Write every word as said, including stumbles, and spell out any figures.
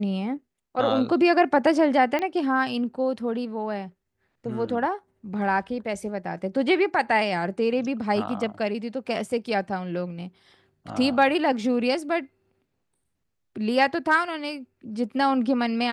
नहीं है। और हाँ। उनको भी अगर पता चल जाता है ना कि हाँ इनको थोड़ी वो है, तो वो हम्म। थोड़ा बढ़ा के ही पैसे बताते हैं। तुझे भी पता है यार, तेरे भी भाई की जब हाँ। करी थी तो कैसे किया था उन लोग ने। थी हाँ। बड़ी लग्जूरियस बट लिया तो था उन्होंने जितना उनके मन में